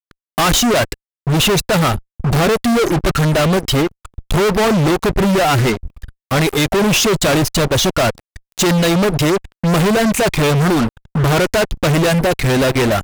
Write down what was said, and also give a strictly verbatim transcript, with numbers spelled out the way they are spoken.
आशियात विशेषतः भारतीय उपखंडामध्ये थ्रोबॉल लोकप्रिय आहे आणि एकोणीसशे चाळीसच्या दशकात चेन्नईमध्ये महिलांचा खेळ म्हणून भारतात पहिल्यांदा खेळला गेला।